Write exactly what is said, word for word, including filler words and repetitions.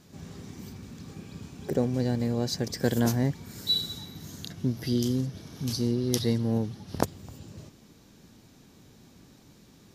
Chrome में जाने के बाद सर्च करना है बी जे रिमूव।